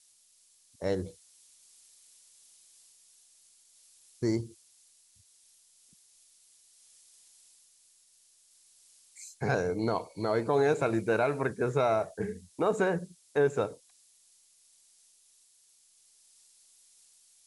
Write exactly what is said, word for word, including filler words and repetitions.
Él, sí. Eh, no, me voy con esa, literal, porque esa, no sé, esa.